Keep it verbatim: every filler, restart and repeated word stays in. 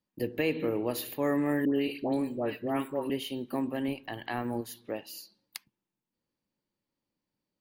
The paper was formerly owned by Grant Publishing Company and Amos Press.